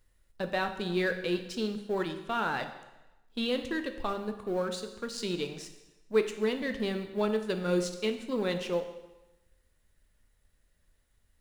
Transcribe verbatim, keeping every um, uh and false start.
About the year eighteen forty-five, he entered upon the course of proceedings which rendered him one of the most influential